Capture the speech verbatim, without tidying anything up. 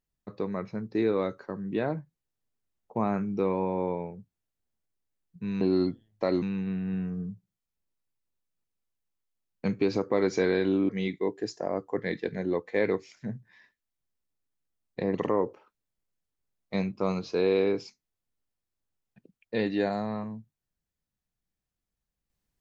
a tomar sentido, a cambiar cuando mm, el tal mm, empieza a aparecer el amigo que estaba con ella en el loquero, el Rob. Entonces ella